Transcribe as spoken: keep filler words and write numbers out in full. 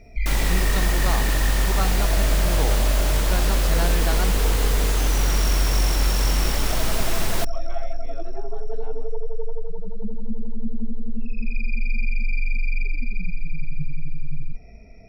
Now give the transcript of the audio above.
중국정부가 소강력 태풍으로 국가적 재난을 당한